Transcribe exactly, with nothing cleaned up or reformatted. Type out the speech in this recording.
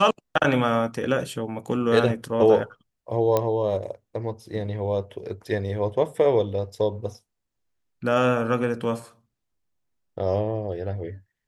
يعني ما تقلقش، هم كله ايه يعني ده؟ اتراضى يعني. هو هو هو لما ت- يعني هو ت- يعني هو توفى ولا اتصاب بس؟ لا الراجل اتوفى. اه يا لهوي.